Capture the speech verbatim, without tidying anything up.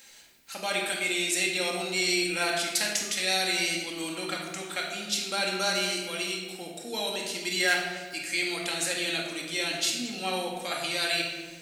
Habari kamili. Zaidi ya Warundi laki tatu tayari wameondoka kutoka nchi mbalimbali walikokuwa wamekimbilia ikiwemo Tanzania na kurejea nchini mwao kwa hiari